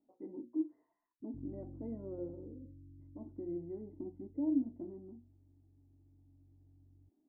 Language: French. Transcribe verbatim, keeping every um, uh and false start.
ça fait beaucoup. Donc, mais après, euh, je pense que les vieux, ils sont plus calmes quand même.